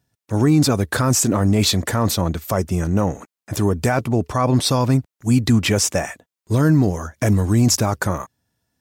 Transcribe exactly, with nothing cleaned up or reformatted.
Marines are the constant our nation counts on to fight the unknown. And through adaptable problem solving, we do just that. Learn more at marines dot com.